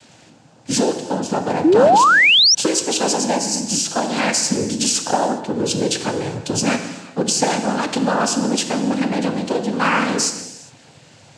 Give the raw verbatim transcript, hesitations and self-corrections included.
Junto com os laboratórios, as pessoas às vezes desconhecem e descontam os medicamentos, né? Observam lá que, nossa, o medicamento, o remédio aumentou demais.